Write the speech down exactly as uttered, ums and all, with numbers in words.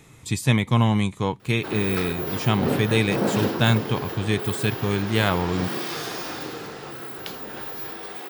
sistema economico che è diciamo fedele soltanto al cosiddetto cerchio del diavolo.